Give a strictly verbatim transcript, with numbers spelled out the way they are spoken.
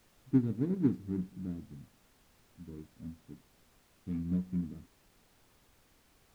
Because I've always heard about them, those aspects, saying nothing about